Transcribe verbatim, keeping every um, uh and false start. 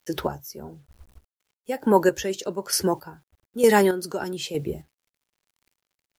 sytuacją. Jak mogę przejść obok smoka, nie raniąc go ani siebie?